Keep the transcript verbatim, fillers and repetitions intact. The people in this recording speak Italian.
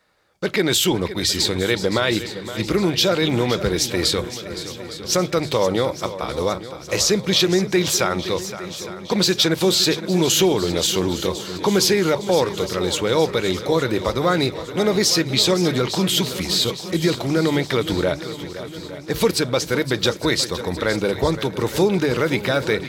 Perché nessuno qui si sognerebbe mai di pronunciare il nome per esteso. Sant'Antonio, a Padova, è semplicemente il santo, come se ce ne fosse uno solo in assoluto, come se il rapporto tra le sue opere e il cuore dei padovani non avesse bisogno di alcun suffisso e di alcuna nomenclatura. E forse basterebbe già questo a comprendere quanto profonde e radicate